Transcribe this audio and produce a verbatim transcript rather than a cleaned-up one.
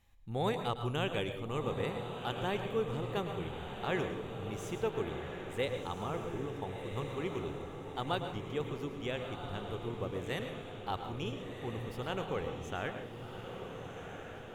মই আপোনাৰ গাড়ীখনৰ বাবে আটাইতকৈ ভাল কাম কৰিম আৰু নিশ্চিত কৰিম যে আমাৰ ভুল সংশোধন কৰিবলৈ আমাক দ্বিতীয় সুযোগ দিয়াৰ সিদ্ধান্তটোৰ বাবে যেন আপুনি অনুশোচনা নকৰে, ছাৰ!